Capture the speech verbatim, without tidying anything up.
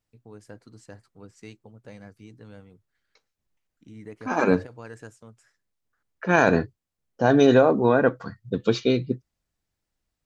E conversar tudo certo com você e como tá aí na vida, meu amigo. E daqui a pouco a gente Cara, aborda esse assunto. cara, tá melhor agora, pô. Depois que, que